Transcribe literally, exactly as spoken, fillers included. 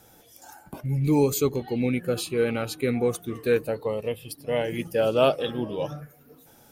Mundu osoko komunikazioen azken bost urteetako erregistroa egitea da helburua.